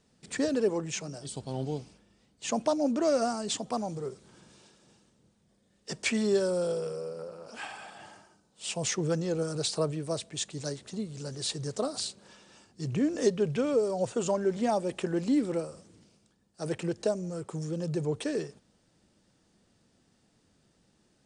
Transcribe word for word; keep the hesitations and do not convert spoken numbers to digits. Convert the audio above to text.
Tu es les révolutionnaires. Ils ne sont pas nombreux. Ils ne sont pas nombreux, hein, ils ne sont pas nombreux. Et puis, euh, son souvenir restera vivace puisqu'il a écrit, il a laissé des traces. Et d'une, et de deux, en faisant le lien avec le livre, avec le thème que vous venez d'évoquer,